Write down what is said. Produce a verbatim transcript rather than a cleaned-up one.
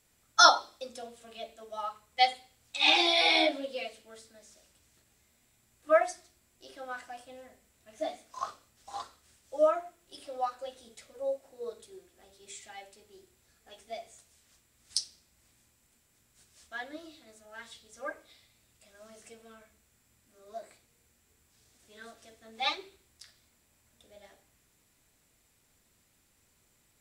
Oh, and don't forget the walk. That's every year's worst mistake. First, you can walk like a nerd, like this. Or you can walk like a total cool dude, like you strive to be, like this. Finally, as a last resort, you can always give them the look. If you don't get them then,